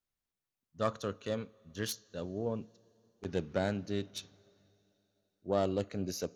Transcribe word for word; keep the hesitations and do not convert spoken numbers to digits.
Doctor Kim dressed the wound with a bandage while looking disappointed.